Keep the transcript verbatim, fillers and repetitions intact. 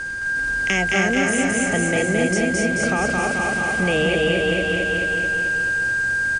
Evans yn mynd corff neb.